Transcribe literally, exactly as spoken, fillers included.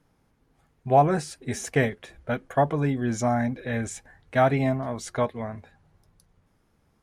Wallace escaped but probably resigned as Guardian of Scotland.